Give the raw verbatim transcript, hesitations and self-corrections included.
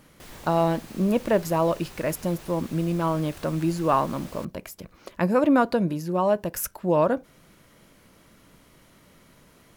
neprevzalo ich kresťanstvo minimálne v tom vizuálnom kontexte. Ak hovoríme o tom vizuále, tak skôr